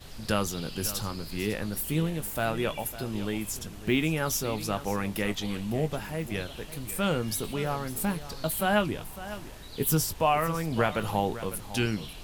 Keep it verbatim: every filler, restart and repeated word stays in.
doesn't at this time of year, and the feeling of failure often leads to beating ourselves up or engaging in more behaviour that confirms that we are in fact a failure. It's a spiralling rabbit hole of doom.